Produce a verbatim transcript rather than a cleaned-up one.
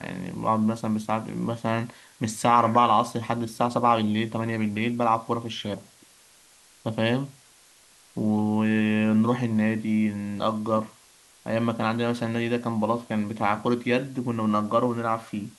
يعني بقعد مثلا بالساعة مثلا من الساعة أربعة العصر لحد الساعة سبعة بالليل تمانية بالليل بلعب كورة في الشارع. أنت فاهم؟ ونروح النادي نأجر. أيام ما كان عندنا مثلا النادي ده كان بلاط، كان بتاع كرة يد، كنا بنأجره ونلعب فيه.